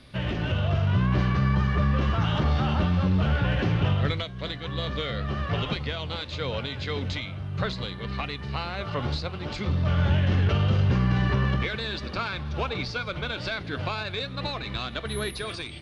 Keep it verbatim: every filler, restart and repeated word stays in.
Turning up plenty good love there on the Big Al Night Show on H O T. Presley with Hot eight five from seventy-two. Here it is, the time twenty-seven minutes after five in the morning on W H O T.